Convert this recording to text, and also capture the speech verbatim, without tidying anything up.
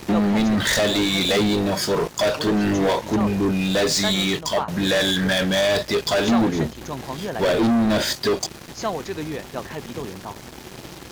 من خليلين فرقة وكل الذي قبل الممات قليل وإن افتق